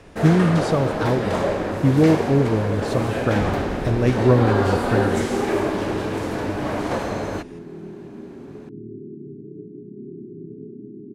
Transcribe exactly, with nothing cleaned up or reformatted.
Feeling himself outlawed, he rolled over on the soft ground and lay groaning on the prairie.